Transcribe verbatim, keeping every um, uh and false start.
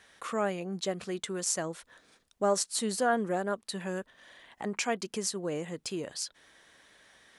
crying gently to herself, whilst Suzanne ran up to her and tried to kiss away her tears.